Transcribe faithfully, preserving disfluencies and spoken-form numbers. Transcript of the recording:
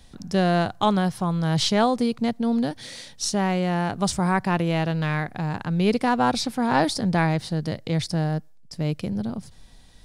De Anne van uh, Shell, die ik net noemde, zij uh, was voor haar carrière naar uh, Amerika waren ze verhuisd. En daar heeft ze de eerste twee kinderen, of